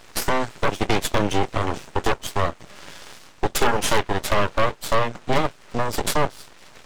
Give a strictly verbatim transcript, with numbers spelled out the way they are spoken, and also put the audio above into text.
there, obviously being spongy kind of adjusts the, the tool and shape of the tyre plate, so yeah, no success.